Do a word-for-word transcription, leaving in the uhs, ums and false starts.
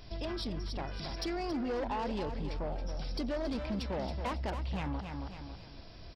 engine start, steering wheel audio control, stability control, backup camera.